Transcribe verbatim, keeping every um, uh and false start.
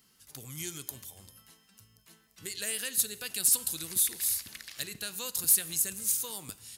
pour mieux me comprendre. Mais l'A R L, ce n'est pas qu'un centre de ressources. Elle est à votre service, elle vous forme.